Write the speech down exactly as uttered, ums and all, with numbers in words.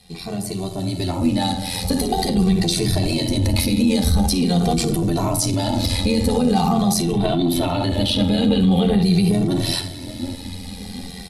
الحرس الوطني بالعوينة تتمكن من كشف خلية تكفيرية خطيرة تنشط بالعاصمة يتولى عناصرها مساعدة الشباب المغرر بهم